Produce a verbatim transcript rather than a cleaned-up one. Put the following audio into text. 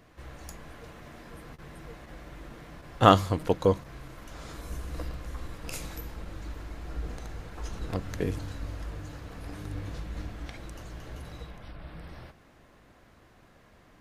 Ah, un poco. Ok.